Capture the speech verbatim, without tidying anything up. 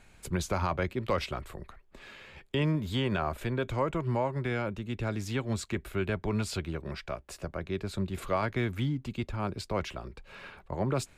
Minister Habeck im Deutschlandfunk. In Jena findet heute und morgen der Digitalisierungsgipfel der Bundesregierung statt. Dabei geht es um die Frage, wie digital ist Deutschland? Warum das